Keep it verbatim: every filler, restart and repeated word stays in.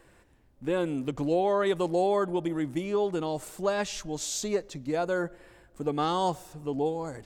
Then the glory of the Lord will be revealed, and all flesh will see it together, for the mouth of the Lord